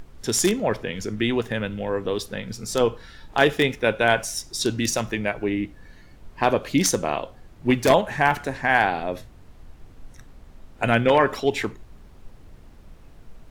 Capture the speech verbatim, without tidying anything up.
to see more things and be with him in more of those things. And so I think that that should be something that we have a peace about. We don't have to have, and I know our culture